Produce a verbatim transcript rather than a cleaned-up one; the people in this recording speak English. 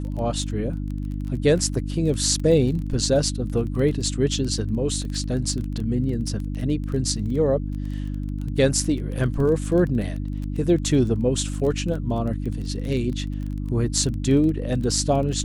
Austria, against the King of Spain, possessed of the greatest riches and most extensive dominions of any prince in Europe, against the Emperor Ferdinand, hitherto the most fortunate monarch of his age, who had subdued and astonished